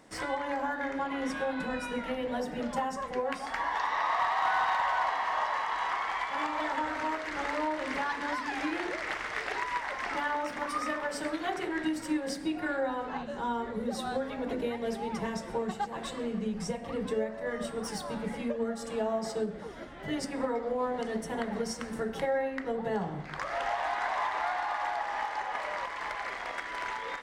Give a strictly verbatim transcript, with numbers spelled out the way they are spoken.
So all your hard-earned money is going towards the Gay and Lesbian Task Force. And all their hard work in the world, and God knows we need it now as much as ever. So we'd like to introduce to you a speaker um, um, who's working with the Gay and Lesbian Task Force. She's actually the executive director, and she wants to speak a few words to y'all. So please give her a warm and attentive listen for Carrie Lobel.